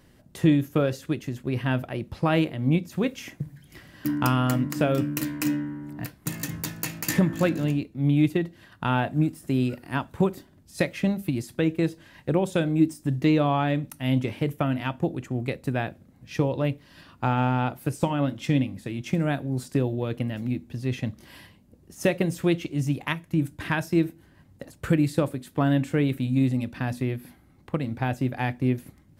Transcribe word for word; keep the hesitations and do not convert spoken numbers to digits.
two first switches, we have a play and mute switch. Um, so completely muted, uh, mutes the output section for your speakers. It also mutes the D I and your headphone output, which we'll get to that shortly, uh, for silent tuning. So your tuner out will still work in that mute position. Second switch is the active passive. That's pretty self-explanatory. If you're using a passive, put in passive, active,